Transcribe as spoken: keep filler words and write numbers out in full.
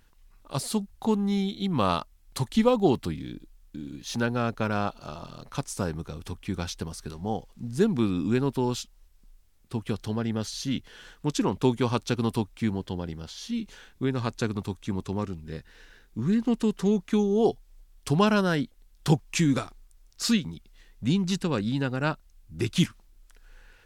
あそこに今常盤号という品川から勝田へ向かう特急が走ってますけども、全部上野と東京は止まりますし、もちろん東京発着の特急も止まりますし、上野発着の特急も止まるんで、上野と東京を止まらない特急がついに臨時とは言いながらできる。